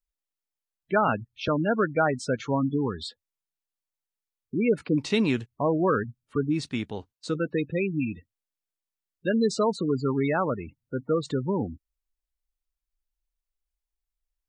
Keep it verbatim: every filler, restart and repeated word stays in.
God shall never guide such wrongdoers. We have continued our word for these people, so that they pay heed. Then this also is a reality, that those to whom